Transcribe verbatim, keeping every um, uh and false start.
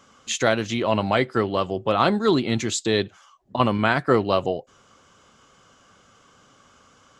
strategy on a micro level, but I'm really interested on a macro level.